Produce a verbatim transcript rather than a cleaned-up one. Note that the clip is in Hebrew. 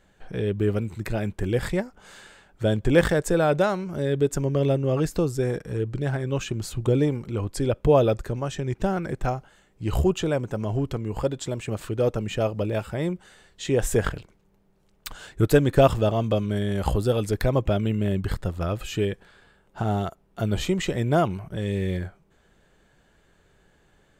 ביוונית נקרא אנטלחיה, והאנטלחיה אצל האדם, בעצם אומר לנו אריסטו, זה בני האנוש שמסוגלים להוציא לפועל עד כמה שניתן את הייחוד שלהם, את המהות המיוחדת שלהם שמפרידה אותם משאר בעלי החיים, שהיא השכל. יוצא מכך, והרמב"ם חוזר על זה כמה פעמים בכתביו, שהאנשים שאינם